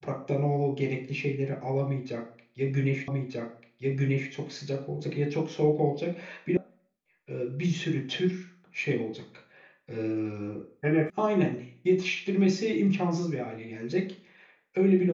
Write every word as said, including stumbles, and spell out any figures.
Yataktan o gerekli şeyleri alamayacak. Ya güneş alamayacak. Ya güneş çok sıcak olacak ya çok soğuk olacak. Bir, e, bir sürü tür şey olacak. Ee, evet. Aynen. Yetiştirmesi imkansız bir hale gelecek. Öyle bir